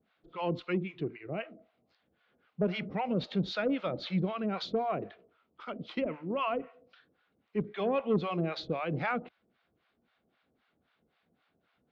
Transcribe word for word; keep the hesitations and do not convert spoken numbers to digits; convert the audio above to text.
God speaking to me, right? But he promised to save us. He's on our side. Yeah, right. If God was on our side, how